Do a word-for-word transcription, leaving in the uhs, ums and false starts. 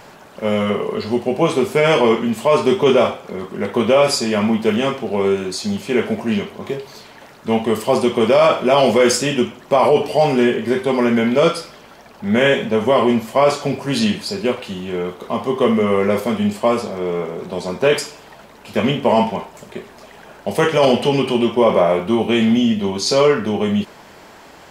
euh, je vous propose de faire une phrase de coda. Euh, la coda, c'est un mot italien pour euh, signifier la conclusion. Okay, donc, euh, phrase de coda, là, on va essayer de ne pas reprendre les, exactement les mêmes notes, mais d'avoir une phrase conclusive, c'est-à-dire qui, euh, un peu comme euh, la fin d'une phrase euh, dans un texte, qui termine par un point. Okay. En fait, là, on tourne autour de quoi? Bah, do, ré, mi, do, sol, do, ré, mi.